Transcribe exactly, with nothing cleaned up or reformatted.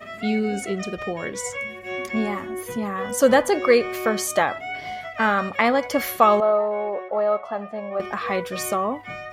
fuse into the pores. Yes, yeah. So that's a great first step. Um, I like to follow oil cleansing with a hydrosol.